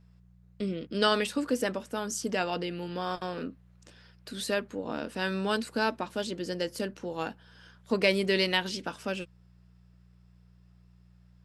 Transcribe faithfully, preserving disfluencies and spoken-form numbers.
Mhm. Non, mais je trouve que c'est important aussi d'avoir des moments euh, tout seul pour... euh, Enfin, moi, en tout cas, parfois, j'ai besoin d'être seule pour euh, regagner de l'énergie. Parfois, je